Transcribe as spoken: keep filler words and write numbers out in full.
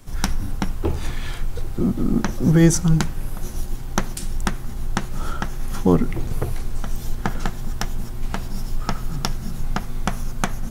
Reason for